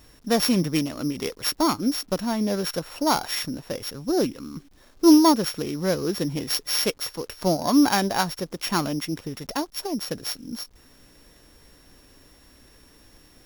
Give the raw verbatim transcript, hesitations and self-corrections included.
There seemed to be no immediate response, but I noticed a flush in the face of William, who modestly rose in his six-foot form and asked if the challenge included outside citizens.